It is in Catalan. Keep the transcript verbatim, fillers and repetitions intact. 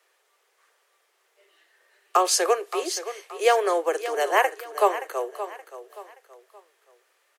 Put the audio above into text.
Al segon pis hi ha una obertura d'arc còncau.